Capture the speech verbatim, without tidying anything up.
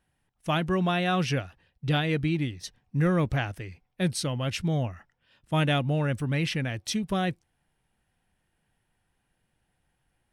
fibromyalgia, diabetes, neuropathy, and so much more. Find out more information at two five